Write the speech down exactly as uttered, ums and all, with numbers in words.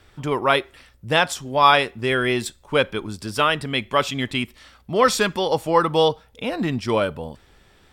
do it right. That's why there is Quip. It was designed to make brushing your teeth more simple, affordable, and enjoyable.